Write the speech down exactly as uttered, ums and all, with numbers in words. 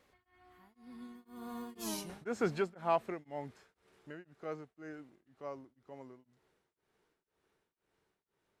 This is just the halfway mount. Maybe because it plays, you call become a little